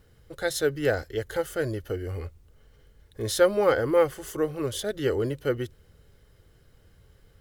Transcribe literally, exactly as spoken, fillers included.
nkasa bi a yɛka fa nnipa bi ho. Nsɛm a ɛma afoforo hunu sɛdeɛ onipa bi